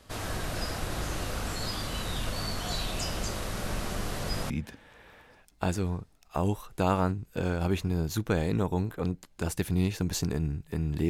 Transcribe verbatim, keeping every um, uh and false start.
Also auch daran äh, habe ich eine super Erinnerung und das definiere ich so ein bisschen in, in Leben.